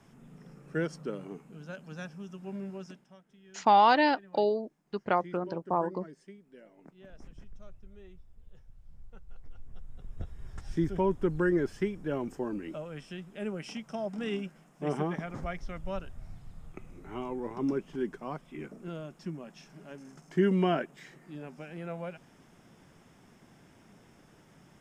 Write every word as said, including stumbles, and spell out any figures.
fora ou do próprio antropólogo? She's supposed to bring a seat down for me. Oh, is she? Anyway, she called me. They uh-huh. said they had a bike, so I bought it. How how much did it cost you? Uh, too much. I'm, too much. You know, but you know what?